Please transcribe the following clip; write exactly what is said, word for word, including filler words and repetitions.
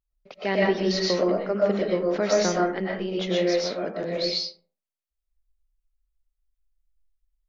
It can be useful and comfortable for some and dangerous for others.